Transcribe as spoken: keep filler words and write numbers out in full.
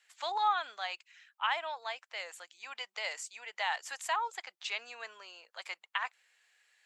full on, like, I don't like this, like, you did this, you did that. So it sounds like a genuinely, like, an act